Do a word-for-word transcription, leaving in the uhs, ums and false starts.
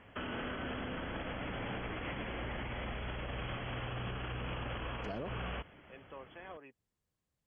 Claro. Entonces ahorita